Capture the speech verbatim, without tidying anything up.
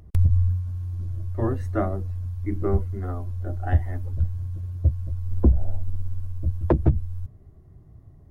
For a start, we both know that I haven't.